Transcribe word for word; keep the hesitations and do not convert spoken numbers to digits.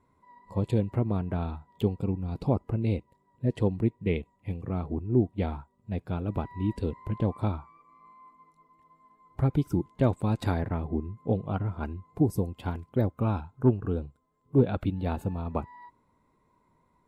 ขอเชิญพระมารดาจงกรุณาทอดพระเนตรและชมฤทธิเดชแห่งราหุลลูกยาในกาลบัดนี้เถิดพระเจ้าข้าพระภิกษุเจ้าฟ้าชายราหุลองค์อรหันต์ผู้ทรงฌานแกล้วกล้ารุ่งเรืองด้วยอภิญญาสมาบัติ